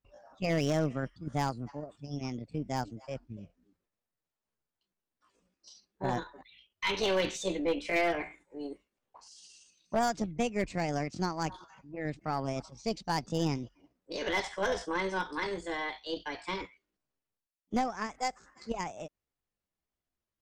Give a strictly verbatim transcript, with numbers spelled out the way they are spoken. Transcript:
carry over two thousand fourteen into two thousand fifteen. Well, uh, I can't wait to see the big trailer. I mean, well, it's a bigger trailer. It's not like yours probably. It's a six by ten. Yeah, but that's close. Mine's on, mine's uh, eight by ten. No, I, that's, yeah. It,